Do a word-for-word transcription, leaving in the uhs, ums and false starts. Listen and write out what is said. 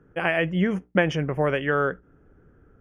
I, you've mentioned before that you're